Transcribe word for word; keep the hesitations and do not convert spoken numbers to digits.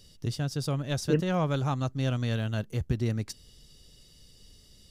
Det känns ju som S V T har väl hamnat mer och mer i den här epidemics